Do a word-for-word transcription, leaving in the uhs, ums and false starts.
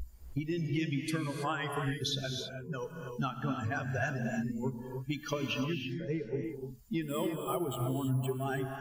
He didn't give eternal life and you decided, no, not going to have that anymore because you failed. You know, I was born in July